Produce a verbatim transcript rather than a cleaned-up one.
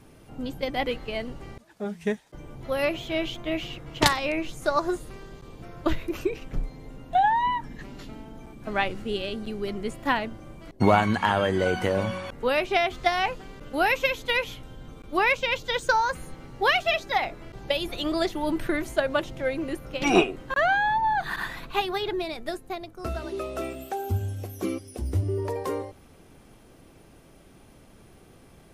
Let me say that again. Okay. Worcestershire sauce. Alright, V A, you win this time. One hour later. Worcester? Worcester? Worcester sauce? Worcester! Base English will improve so much during this game. Ah! Hey, wait a minute. Those tentacles are like...